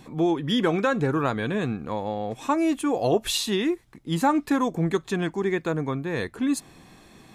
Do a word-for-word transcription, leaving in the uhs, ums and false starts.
뭐 미 명단대로라면은 어, 황의조 없이 이 상태로 공격진을 꾸리겠다는 건데 클리스